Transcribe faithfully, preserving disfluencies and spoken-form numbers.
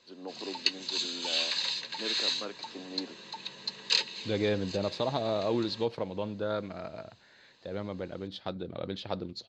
نخرج بننزل نركب مركب في النيل. ده جامد. ده انا بصراحه اول اسبوع في رمضان ده ما تقريبا ما بنقابلش حد ما بقابلش حد من صحابي.